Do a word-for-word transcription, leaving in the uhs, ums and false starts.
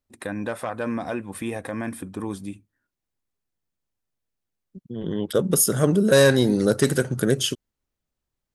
كان دفع دم قلبه فيها كمان في الدروس دي. مم، طب بس الحمد لله يعني نتيجتك ما كانتش